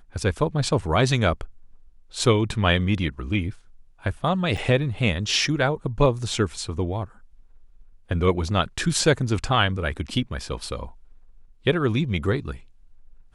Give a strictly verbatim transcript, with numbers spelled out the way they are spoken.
as I felt myself rising up. So, to my immediate relief, I found my head and hands shoot out above the surface of the water. And though it was not two seconds of time that I could keep myself so, yet it relieved me greatly.